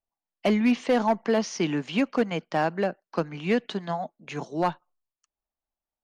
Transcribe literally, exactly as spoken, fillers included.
Elle lui fait remplacer le vieux connétable comme lieutenant du roi.